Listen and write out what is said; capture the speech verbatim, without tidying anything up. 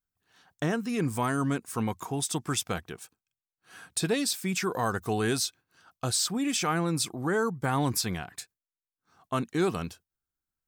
and the environment from a coastal perspective. Today's feature article is A Swedish Island's Rare Balancing Act. On Öland,